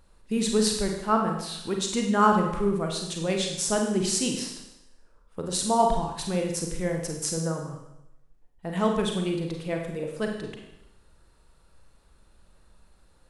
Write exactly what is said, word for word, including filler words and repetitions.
These whispered comments, which did not improve our situation, suddenly ceased, for the smallpox made its appearance in Sonoma, and helpers were needed to care for the afflicted.